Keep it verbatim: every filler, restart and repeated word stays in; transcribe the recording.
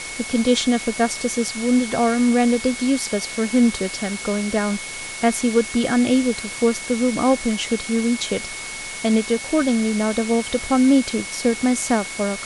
The condition of Augustus's wounded arm rendered it useless for him to attempt going down, as he would be unable to force the room open should he reach it, and it accordingly now devolved upon me to exert myself for our